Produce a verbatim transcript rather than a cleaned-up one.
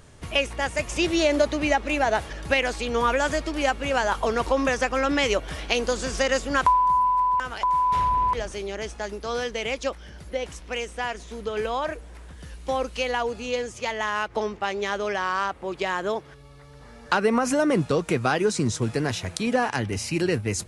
Estás exhibiendo tu vida privada, pero si no hablas de tu vida privada o no conversas con los medios, entonces eres una p***. La señora está en todo el derecho de expresar su dolor porque la audiencia la ha acompañado, la ha apoyado. Además lamentó que varios insulten a Shakira al decirle des